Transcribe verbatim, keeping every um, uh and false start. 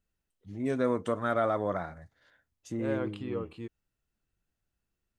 Io devo tornare a lavorare. Eh, Ci... anch'io, anch'io.